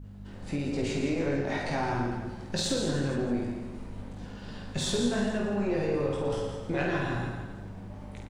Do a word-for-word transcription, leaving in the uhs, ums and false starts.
في تشريع الأحكام. السنة النبوية. السنة النبوية أيها الأخوة معناها